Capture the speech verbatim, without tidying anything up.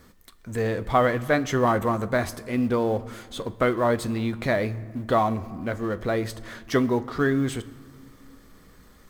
The Pirate Adventure Ride, one of the best indoor sort of boat rides in the U K, gone, never replaced. Jungle Cruise was